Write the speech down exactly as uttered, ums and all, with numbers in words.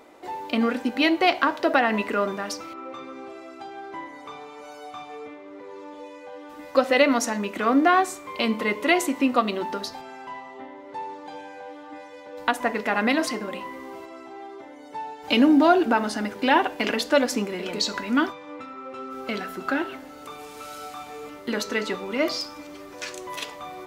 en un recipiente apto para el microondas. Coceremos al microondas entre tres y cinco minutos, hasta que el caramelo se dore. En un bol vamos a mezclar el resto de los ingredientes: el queso crema, el azúcar, los tres yogures,